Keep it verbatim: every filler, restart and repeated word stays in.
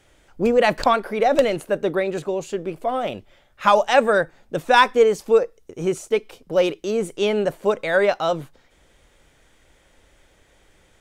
we would have concrete evidence that the Rangers goal should be fine. However, the fact that his foot, his stick blade is in the foot area of